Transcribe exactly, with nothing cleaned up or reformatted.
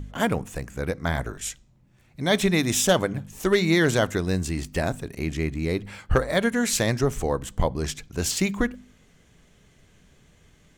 I don't think that it matters. In nineteen eighty-seven, three years after Lindsay's death at age eighty-eight, her editor Sandra Forbes published The Secret